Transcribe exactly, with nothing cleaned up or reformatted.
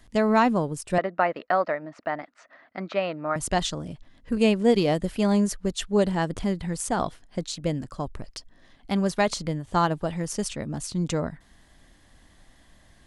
Their arrival was dreaded by the elder Miss Bennets, and Jane more especially, who gave Lydia the feelings which would have attended herself had she been the culprit, and was wretched in the thought of what her sister must endure.